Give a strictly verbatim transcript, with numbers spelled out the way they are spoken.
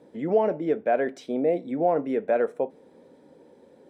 You want to be a better teammate, you want to be a better football